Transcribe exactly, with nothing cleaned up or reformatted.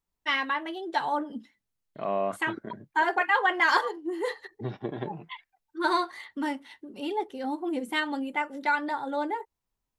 Mà bán bánh tráng trộn. Ờ. Xong tới quán đó quán nợ. Ờ, mà ý là kiểu không hiểu sao mà người ta cũng cho nợ luôn á.